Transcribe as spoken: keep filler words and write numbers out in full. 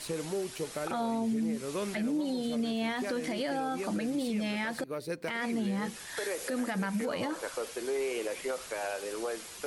Ờ, bánh mì nè, tôi thấy uh, có bánh mì nè, cơm ăn nè, cơm gà bà bụi á.